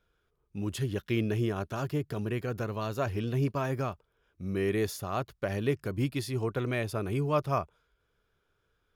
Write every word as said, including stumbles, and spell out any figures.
مجھے یقین نہیں آتا کہ کمرے کا دروازہ ہل نہیں پائے گا۔ میرے ساتھ پہلے کبھی کسی ہوٹل میں ایسا نہیں ہوا تھا۔